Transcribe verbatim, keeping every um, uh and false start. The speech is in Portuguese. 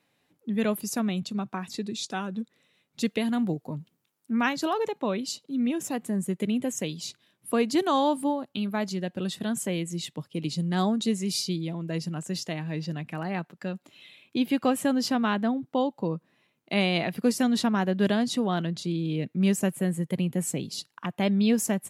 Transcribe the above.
virou oficialmente uma parte do estado de Pernambuco. Mas logo depois, em mil setecentos e trinta e seis, foi de novo invadida pelos franceses, porque eles não desistiam das nossas terras naquela época, e ficou sendo chamada um pouco, é, ficou sendo chamada durante o ano de mil setecentos e trinta e seis até mil setecentos